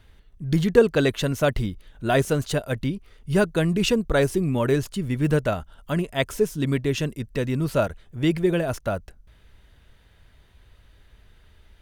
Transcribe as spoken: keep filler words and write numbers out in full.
Digital कलेक्शनसाठी लायसन्सच्या अटी ह्या condition pricing मॉडेल्सची विविधता आणि ॲक्सेस लिमिटेशन इत्यादीनुसार वेगवेगळ्या असतात.